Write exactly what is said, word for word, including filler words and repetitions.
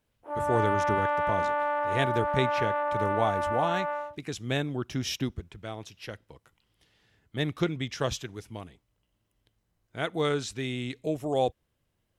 before there was direct deposit. They handed their paycheck to their wives. Why? Because men were too stupid to balance a checkbook. Men couldn't be trusted with money. That was the overall